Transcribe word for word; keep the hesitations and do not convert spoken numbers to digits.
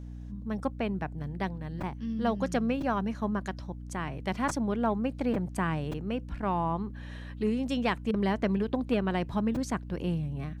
มันก็เป็นแบบนั้นดังนั้นแหละเราก็จะไม่ยอมให้เขามากระทบใจแต่ถ้าสมมุติเราไม่เตรียมใจไม่พร้อมหรือจริงๆอยากเตรียมแล้วแต่ไม่รู้ต้องเตรียมอะไรเพราะไม่รู้จักตัวเองอย่างเงี้ย